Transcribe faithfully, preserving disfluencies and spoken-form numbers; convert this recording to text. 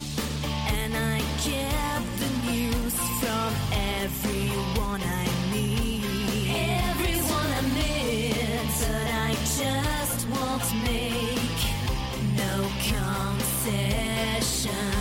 And I get the news from everyone I meet. Everyone I meet, but I just won't make no concession.